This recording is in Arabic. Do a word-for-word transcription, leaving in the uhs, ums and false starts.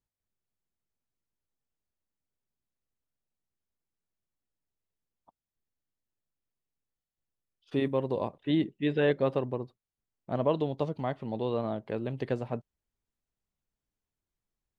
في برضه اه في في زي قطر برضه. انا برضه متفق معاك في الموضوع ده، انا كلمت كذا حد.